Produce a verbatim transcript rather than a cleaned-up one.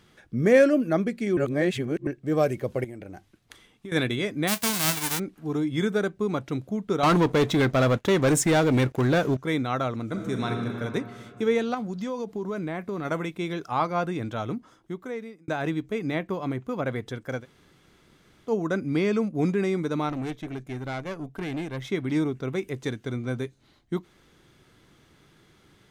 மேலும் நம்பிக்கையுடன் விவாதிக்கப்படுகின்றன. இதனிடையே நேட்டோ நாடுகளுடன் ஒரு இருதரப்பு மற்றும் கூட்டு ராணுவ பயிற்சிகள் பலவற்றை வரிசையாக மேற்கொள்ள உக்ரைன் நாடாளுமன்றம் தீர்மானித்திருக்கிறது. இவையெல்லாம் உத்தியோகபூர்வ நேட்டோ நடவடிக்கைகள் ஆகாது என்றாலும் யுக்ரைனின் இந்த அறிவிப்பை நேட்டோ அமைப்பு வரவேற்றிருக்கிறது. நேட்டோவுடன் மேலும் ஒன்றிணையும் விதமான முயற்சிகளுக்கு எதிராக உக்ரைனை ரஷ்ய வெளியுறவுத்துறை எச்சரித்திருந்தது.